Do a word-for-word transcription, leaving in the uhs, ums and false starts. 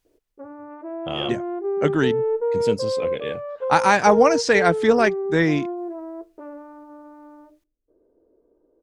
Um, yeah, agreed. Consensus. Okay, yeah. I I, I want to say I feel like they